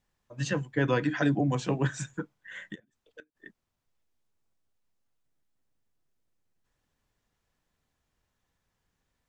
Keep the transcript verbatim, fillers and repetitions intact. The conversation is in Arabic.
ما عنديش افوكادو، هجيب حليب ام واشربه. يعني